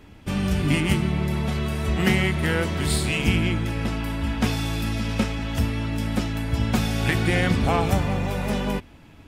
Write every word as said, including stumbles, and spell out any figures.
Make up the sea, let them part.